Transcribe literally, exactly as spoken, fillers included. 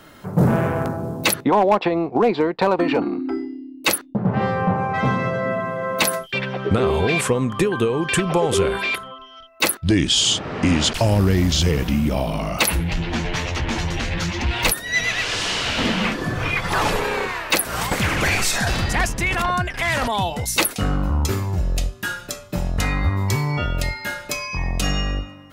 You're watching Razor Television. Now, from dildo to Balzac. This is R A Z E R. Razor. Testing on animals.